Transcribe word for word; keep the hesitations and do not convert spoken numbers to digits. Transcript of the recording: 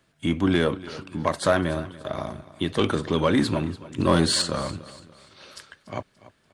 и были борцами не только с глобализмом, но и с